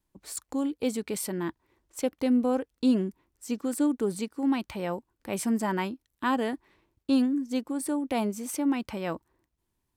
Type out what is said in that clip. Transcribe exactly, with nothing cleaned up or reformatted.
school एजुकेशना September इं जिगुजौ द'जिगु मायथाइयाव गायसनजानाय आरो इं जिगुजौ दाइनजिसे मायथाइयाव